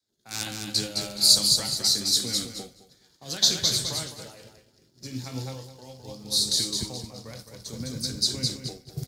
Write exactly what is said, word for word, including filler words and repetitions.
and uh, some practice in the swimming pool. I was actually quite surprised that I didn't have a lot of problems to hold my breath for two minutes in the swimming pool.